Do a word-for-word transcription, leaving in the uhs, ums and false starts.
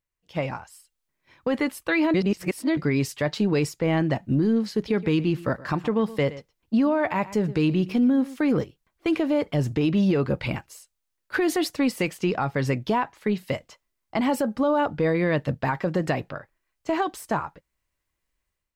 chaos. With its three hundred sixty degree stretchy waistband that moves with your baby for a comfortable fit, your active baby can move freely. Think of it as baby yoga pants. Cruisers three sixty offers a gap-free fit and has a blowout barrier at the back of the diaper to help stop